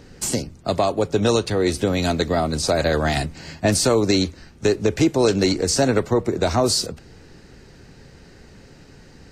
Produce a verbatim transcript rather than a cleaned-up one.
about what the military is doing on the ground inside Iran. And so the, the, the people in the Senate appropriate, the House